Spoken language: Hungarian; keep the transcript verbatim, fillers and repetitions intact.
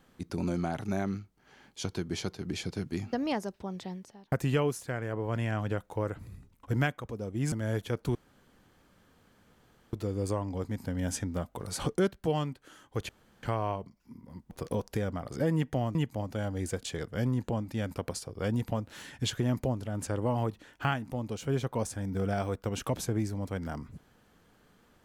tónő már nem, stb. stb. stb. De mi az a pontrendszer? Hát így Ausztráliában van ilyen, hogy akkor, hogy megkapod a víz, mert ha tudod az angolt, mit nem ilyen szinten, akkor az öt pont, hogyha ott él már az ennyi pont, ennyi pont, olyan végzettséged, ennyi pont, ilyen tapasztalat, ennyi pont, és akkor ilyen pontrendszer van, hogy hány pontos vagy, és akkor azt elindul el, hogy te most kapsz-e vízumot, vagy nem.